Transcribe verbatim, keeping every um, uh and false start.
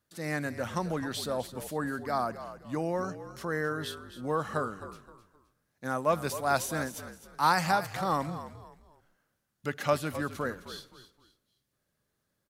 stand and to humble yourself before your God, your prayers were heard. And I love this last sentence. I have come because of your prayers.